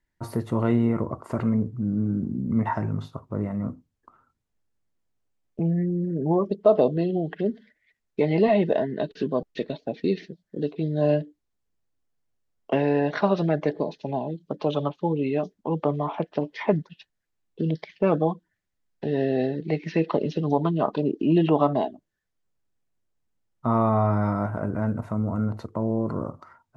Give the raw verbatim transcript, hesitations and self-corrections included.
ستغير أكثر من من حال المستقبل يعني. مم، هو بالطبع من الممكن، يعني لا عيب أن أكتب بشكل خفيف، ولكن آه، خرج من الذكاء الاصطناعي والترجمة الفورية، ربما حتى التحدث دون الكتابة. آه، لكن سيبقى الإنسان هو من يعطي للغة معنى. آه الآن أفهم أن التطور